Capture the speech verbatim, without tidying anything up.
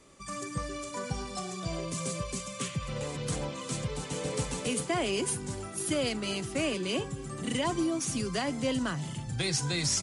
Esta es C M F L Radio Ciudad del Mar. Desde